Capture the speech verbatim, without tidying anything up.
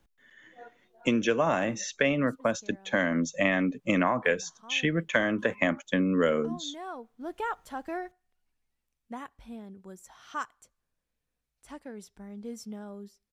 In July, Spain requested terms, and in August, she returned to Hampton Roads. Oh no, look out, Tucker! That pan was hot. Tucker's burned his nose.